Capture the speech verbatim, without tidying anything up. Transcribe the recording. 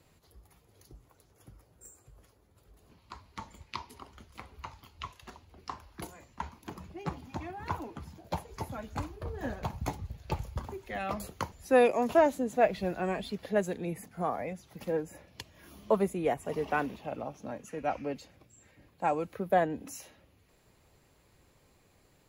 So on first inspection, I'm actually pleasantly surprised because obviously, yes, I did bandage her last night, so that would that would prevent